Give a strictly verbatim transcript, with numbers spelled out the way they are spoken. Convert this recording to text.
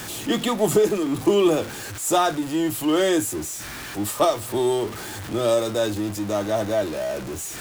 E o que o governo Lula sabe de influências? Por favor, na hora da gente dar gargalhadas.